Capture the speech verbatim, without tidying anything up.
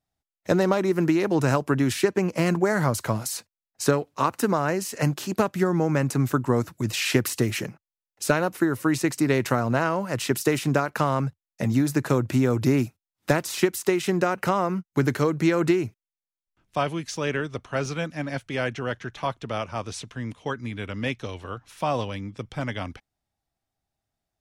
And they might even be able to help reduce shipping and warehouse costs. So optimize and keep up your momentum for growth with ShipStation. Sign up for your free sixty-day trial now at ship station dot com and use the code P O D. That's ship station dot com with the code P O D. Five weeks later, the president and F B I director talked about how the Supreme Court needed a makeover following the Pentagon.